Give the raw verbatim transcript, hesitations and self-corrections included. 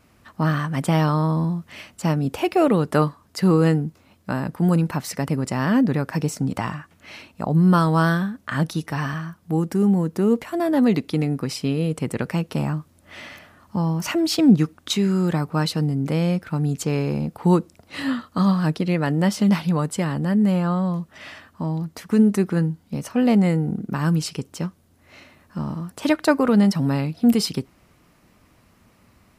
와, 맞아요. 참, 이 태교로도 좋은 굿모닝 팝스가 되고자 노력하겠습니다. 엄마와 아기가 모두 모두 편안함을 느끼는 곳이 되도록 할게요. 어, 삼십육 주라고 하셨는데 그럼 이제 곧 어, 아기를 만나실 날이 머지 않았네요. 어, 두근두근 예, 설레는 마음이시겠죠? 어, 체력적으로는 정말 힘드시겠죠?